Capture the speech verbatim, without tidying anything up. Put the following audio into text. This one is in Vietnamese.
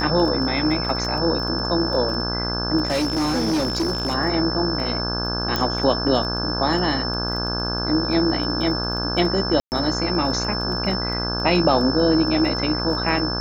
xã hội mà em ấy học xã hội cũng không ổn. Em thấy nó nhiều chữ quá em không thể à, học thuộc được, quá là em em lại em em cứ tưởng nó sẽ màu sắc cái bay bổng cơ, nhưng em lại thấy khô khan.